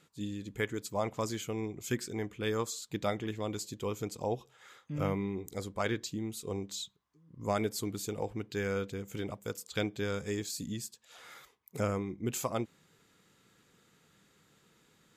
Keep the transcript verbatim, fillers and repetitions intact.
Die, die Patriots waren quasi schon fix in den Playoffs. Gedanklich waren das die Dolphins auch. Mhm. Ähm, also beide Teams und waren jetzt so ein bisschen auch mit der, der für den Abwärtstrend der A F C East ähm, mitverantwortlich.